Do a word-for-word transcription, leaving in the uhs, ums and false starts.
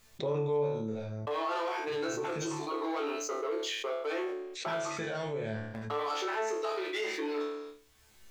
طار جوه ال اه انا واحد من الناس ما بحبش اشوف خضار جوه السندوتش، فاهم؟ ناس كتير قوي يعني اه عشان احس بطعم البيف